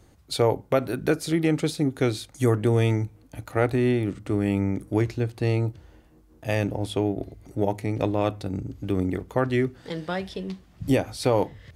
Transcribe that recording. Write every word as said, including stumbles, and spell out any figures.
So, but that's really interesting because you're doing karate, you're doing weightlifting, and also walking a lot and doing your cardio. And biking. Yeah, so